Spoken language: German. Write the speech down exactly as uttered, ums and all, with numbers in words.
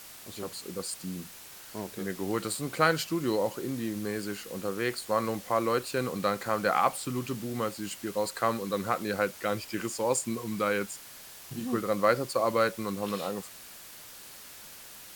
Also ich habe es über Steam Ah, okay. mir geholt. Das ist ein kleines Studio, auch indie-mäßig unterwegs, waren nur ein paar Leutchen und dann kam der absolute Boom, als dieses Spiel rauskam und dann hatten die halt gar nicht die Ressourcen, um da jetzt wie cool dran weiterzuarbeiten und haben dann angefangen